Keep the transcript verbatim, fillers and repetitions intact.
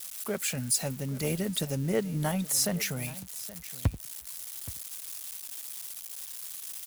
Inscriptions have been dated to the mid-ninth century.